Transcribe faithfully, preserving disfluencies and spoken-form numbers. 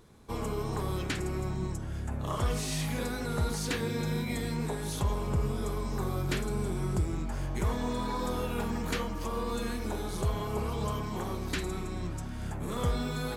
Aşkını sevgini sorguladım, yollarım kapalıydı, zorlamadım.